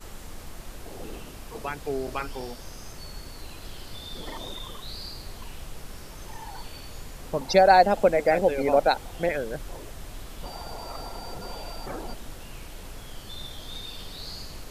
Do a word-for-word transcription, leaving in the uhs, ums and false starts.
บ้านปูบ้านปูผมเชื่อได้ถ้าคนในแก๊งผมมีรถอ่ะไม่เออ